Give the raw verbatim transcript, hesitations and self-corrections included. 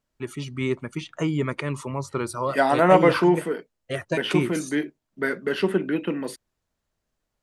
فيش بيت، مفيش اي مكان في مصر سواء يعني انا اي حاجه بشوف هيحتاج بشوف كيس. البي... ب- بشوف البيوت المصرية